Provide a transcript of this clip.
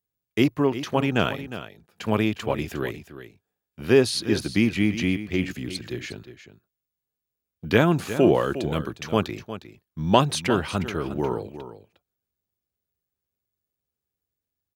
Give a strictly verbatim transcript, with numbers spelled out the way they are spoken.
April twenty-ninth, twenty twenty-three. This is the B G G Page Views edition. Down four to number twenty, Monster Hunter World.